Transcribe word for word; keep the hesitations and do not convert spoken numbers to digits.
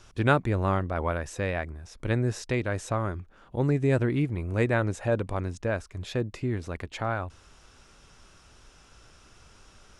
Do not be alarmed by what I say, Agnes, but in this state I saw him, only the other evening, lay down his head upon his desk and shed tears like a child.